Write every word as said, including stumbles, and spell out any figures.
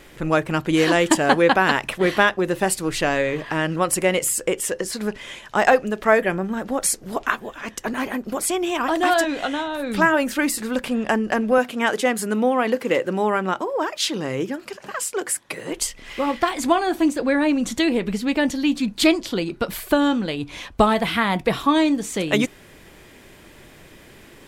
and woken up a year later. We're back. We're back with the festival show, and once again, it's it's, it's sort of. A, I opened the programme. I'm like, what's what? what I, I, I, what's in here? I, I know. I, have to, I know. Ploughing through, sort of looking and, and working out the gems. And the more I look at it, the more I'm like, oh, actually, that looks good. Well, that is one of the things that we're aiming to do here, because we're going to lead you gently but firmly by the hand behind the scenes. Are you-